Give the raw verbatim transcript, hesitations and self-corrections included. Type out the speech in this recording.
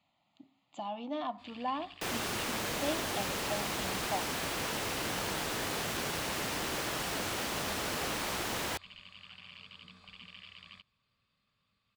Zarina Abdullah, Lee Choo Seng, and Ng Teng Fong.